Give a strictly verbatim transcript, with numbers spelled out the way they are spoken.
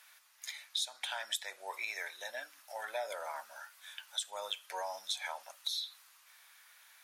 Sometimes they wore either linen or leather armor, as well as bronze helmets.